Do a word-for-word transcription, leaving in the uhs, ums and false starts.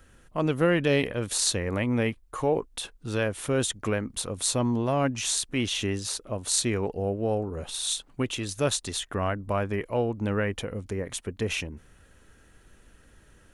On the very day of sailing, they caught their first glimpse of some large species of seal or walrus, which is thus described by the old narrator of the expedition.